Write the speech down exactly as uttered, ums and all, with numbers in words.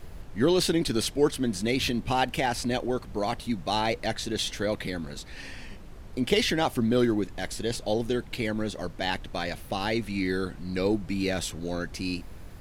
You're listening to the Sportsman's Nation Podcast Network, brought to you by Exodus Trail Cameras. In case you're not familiar with Exodus, all of their cameras are backed by a five-year, no B S warranty.